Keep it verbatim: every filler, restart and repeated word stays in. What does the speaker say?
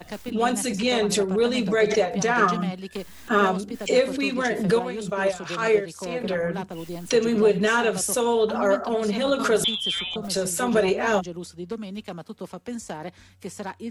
once again, to really break that down, um, if we weren't going by a higher standard, then we would not have sold our own helichrysum to somebody else.